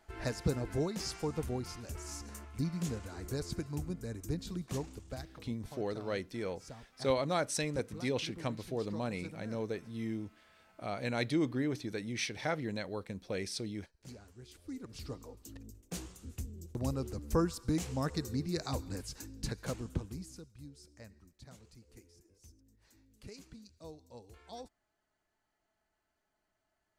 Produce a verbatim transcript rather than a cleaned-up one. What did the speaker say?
has been a voice for the voiceless, leading the divestment movement that eventually broke the back of looking for the right deal. So I'm not saying that the deal should come before the money. I know that you, uh, and I do agree with you that you should have your network in place so you... The Irish freedom struggle. One of the first big market media outlets to cover police abuse and brutality cases. K P O O also